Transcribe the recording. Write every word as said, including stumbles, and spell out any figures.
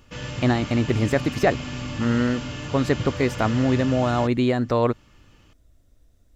en, en inteligencia artificial. Un concepto que está muy de moda hoy día en todo